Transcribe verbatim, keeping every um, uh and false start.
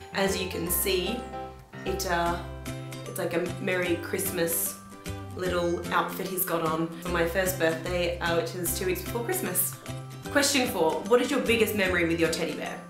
As you can see, it uh, it's like a Merry Christmas little outfit he's got on for my first birthday, uh, which is two weeks before Christmas. Question four, what is your biggest memory with your teddy bear?